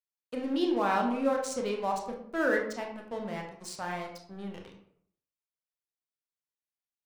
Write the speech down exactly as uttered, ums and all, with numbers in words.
In the meanwhile, New York City lost a third technical man to the science community.